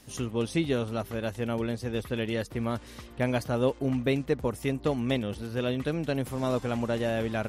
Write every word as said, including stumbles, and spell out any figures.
sus bolsillos. La Federación Abulense de Hostelería estima que han gastado un veinte por ciento menos. Desde el Ayuntamiento han informado que la muralla de Ávila